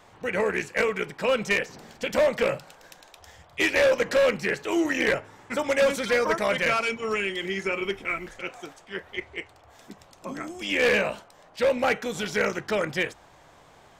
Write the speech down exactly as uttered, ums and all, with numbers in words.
Bret Hart is out of the contest. Tatanka is out of the contest. Oh yeah. Someone else is out of the contest. Got in the ring and he's out of the contest. That's great. Oh, oh yeah. Shawn Michaels is out of the contest.